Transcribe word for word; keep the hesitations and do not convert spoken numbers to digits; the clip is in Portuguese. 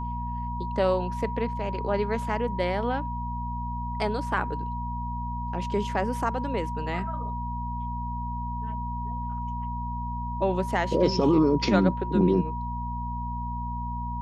Então, você prefere... O aniversário dela é no sábado. Acho que a gente faz no sábado mesmo, né? Ou você acha que a gente joga pro domingo?